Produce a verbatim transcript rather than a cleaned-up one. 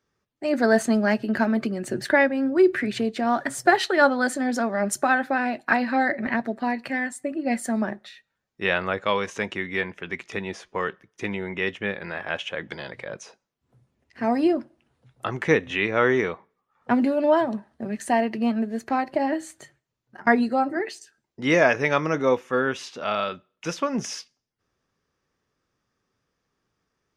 Thank you for listening, liking, commenting, and subscribing. We appreciate y'all, especially all the listeners over on Spotify, iHeart, and Apple Podcasts. Thank you guys so much. Yeah, and like always, thank you again for the continued support, the continued engagement, and the hashtag Banana Cats. How are you? I'm good, G. How are you? I'm doing well. I'm excited to get into this podcast. Are you going first? Yeah, I think I'm going to go first. Uh, this one's